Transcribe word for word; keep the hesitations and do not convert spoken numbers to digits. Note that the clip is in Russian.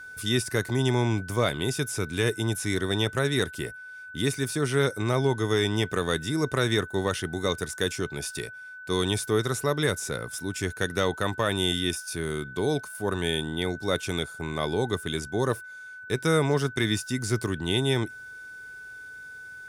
Есть как минимум два месяца для инициирования проверки. Если все же налоговая не проводила проверку вашей бухгалтерской отчетности, то не стоит расслабляться. В случаях, когда у компании есть долг в форме неуплаченных налогов или сборов, это может привести к затруднениям